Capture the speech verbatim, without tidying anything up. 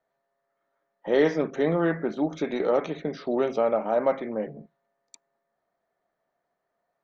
Hazen Pingree besuchte die örtlichen Schulen seiner Heimat in Maine.